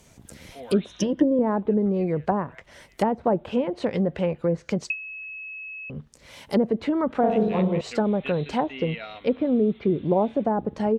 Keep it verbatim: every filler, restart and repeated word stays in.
It's deep in the abdomen near your back. That's why cancer in the pancreas can start. And if a tumor presses on your stomach or intestine, it can lead to loss of appetite,